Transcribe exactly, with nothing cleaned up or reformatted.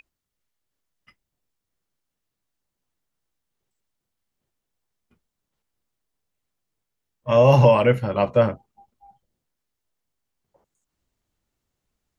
اه عارفها، لعبتها.